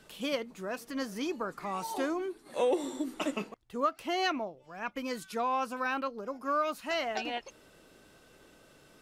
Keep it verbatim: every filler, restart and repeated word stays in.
kid dressed in a zebra costume. Oh my. To a camel wrapping his jaws around a little girl's head.